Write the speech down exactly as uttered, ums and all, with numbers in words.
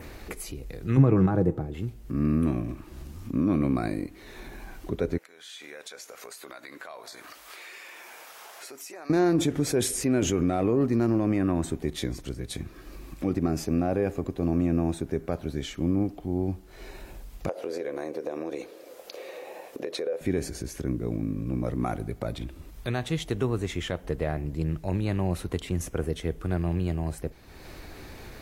Numărul mare de pagini? Nu, nu numai. Cu toate că și aceasta a fost una din cauze. Soția mea a început să-și țină jurnalul din anul o mie nouă sute cincisprezece. Ultima însemnare a făcut-o în o mie nouă sute patruzeci și unu, cu patru zile înainte de a muri. Deci era firesc să se strângă un număr mare de pagini. În acești douăzeci și șapte de ani, din o mie nouă sute cincisprezece până în o mie nouă sute...